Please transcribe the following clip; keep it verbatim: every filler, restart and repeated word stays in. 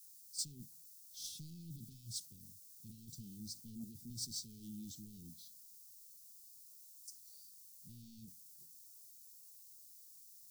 So, share the gospel at all times, and if necessary, use words. Uh,